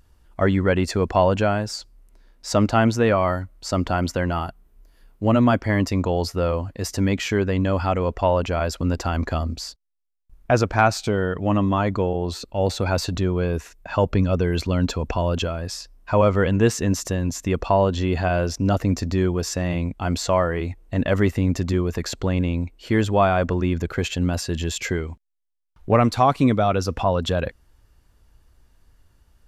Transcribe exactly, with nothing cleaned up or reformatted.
Are you ready to apologize? Sometimes they are, sometimes they're not. One of my parenting goals, though, is to make sure they know how to apologize when the time comes. As a pastor, one of my goals also has to do with helping others learn to apologize. However, in this instance, the apology has nothing to do with saying, "I'm sorry," and everything to do with explaining, "Here's why I believe the Christian message is true." What I'm talking about is apologetic.